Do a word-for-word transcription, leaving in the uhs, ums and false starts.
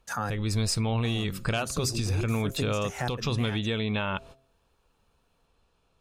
tak by sme si mohli v krátkosti zhrnúť to, čo sme videli na